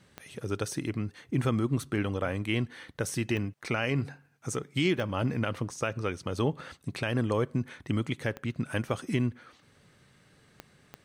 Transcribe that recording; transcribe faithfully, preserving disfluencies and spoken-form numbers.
Also dass sie eben in Vermögensbildung reingehen, dass sie den kleinen, also jedermann, in Anführungszeichen, sage ich es mal so, den kleinen Leuten die Möglichkeit bieten, einfach in